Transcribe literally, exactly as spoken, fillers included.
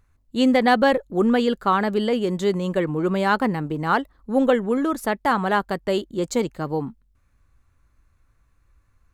இந்த நபர் உண்மையில் காணவில்லை என்று நீங்கள் முழுமையாக நம்பினால், உங்கள் உள்ளூர் சட்ட அமலாக்கத்தை எச்சரிக்கவும்.